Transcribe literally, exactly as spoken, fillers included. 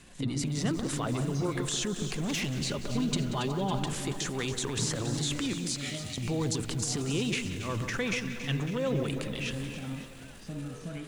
It is exemplified in the work of certain commissions appointed by law to fix rates or settle disputes, boards of conciliation and arbitration, and railway commission.